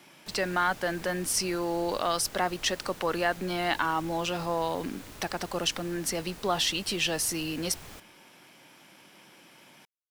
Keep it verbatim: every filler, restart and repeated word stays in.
Má tendenciu spraviť všetko poriadne a môže ho takáto korešpondencia vyplašiť, že si nes...